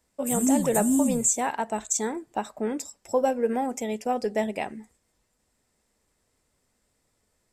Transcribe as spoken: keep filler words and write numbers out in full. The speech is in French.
Orientale de la Provincia appartient, par contre, probablement au territoire de Bergame.